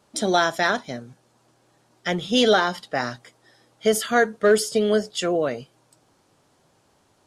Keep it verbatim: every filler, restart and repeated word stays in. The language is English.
to laugh at him. And he laughed back, his heart bursting with joy.